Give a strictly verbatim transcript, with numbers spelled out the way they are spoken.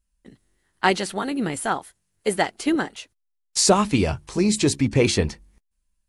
I just want to be myself. Is that too much? Safia, please just be patient.